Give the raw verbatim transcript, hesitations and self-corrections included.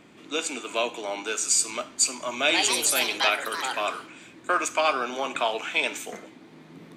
Listen to the vocal on this. It's some, some amazing singing by Curtis Potter. Curtis Potter in one called Handful.